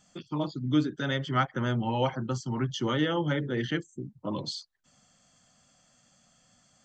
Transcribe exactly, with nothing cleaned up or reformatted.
خلاص الجزء التاني هيمشي معاك تمام، وهو واحد بس مريض شوية وهيبدأ يخف خلاص.